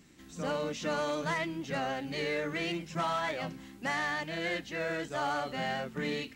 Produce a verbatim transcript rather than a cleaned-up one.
Social engineering triumph, managers of every